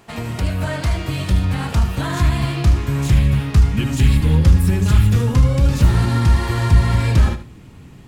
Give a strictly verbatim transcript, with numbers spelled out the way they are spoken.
Wir fallen nicht darauf rein. Nimm dich vor uns in Acht und